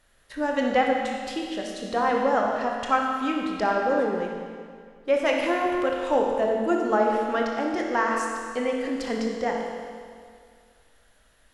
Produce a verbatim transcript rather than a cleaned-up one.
who have endeavoured to teach us to die well, have taught few to die willingly. Yet I cannot but hope that a good life might end at last in a contented death.